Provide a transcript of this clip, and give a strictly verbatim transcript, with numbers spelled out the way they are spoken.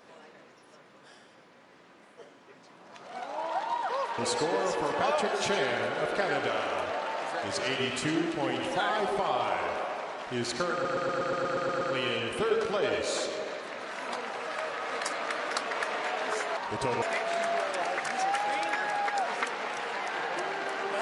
The score for Patrick Chan of Canada is eighty-two point five five. He is currently in third place. The total.